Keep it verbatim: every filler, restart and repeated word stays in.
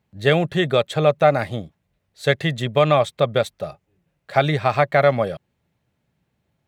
ଯେଉଁଠି ଗଛଲତା ନାହିଁ, ସେଠି ଜୀବନ ଅସ୍ତବ୍ୟସ୍ତ, ଖାଲି ହାହାକାରମୟ ।